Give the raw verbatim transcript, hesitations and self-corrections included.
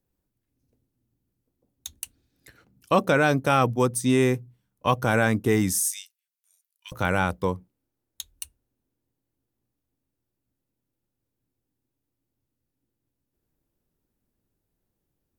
Ọkara nke abụọ tie ọkara nke isii ọkara atọ.